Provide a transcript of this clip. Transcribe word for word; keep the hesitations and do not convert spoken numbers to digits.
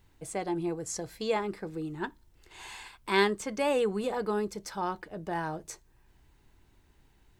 I said I'm here with Sophia and Karina, and today we are going to talk about